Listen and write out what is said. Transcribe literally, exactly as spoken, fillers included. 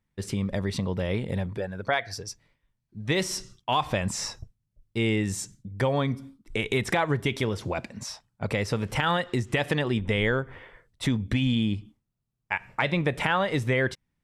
this team every single day and have been to the practices. This offense is going, it's got ridiculous weapons. Okay, so the talent is definitely there to be, I think the talent is there to